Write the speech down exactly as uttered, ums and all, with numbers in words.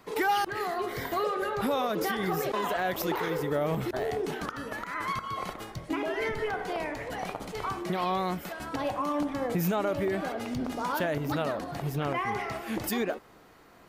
God! No. Oh, no. Oh, jeez. That is actually crazy, bro. Up there. Nuh-uh. My arm hurts. He's not up here. Chat, he's not up. He's not up here. Dude.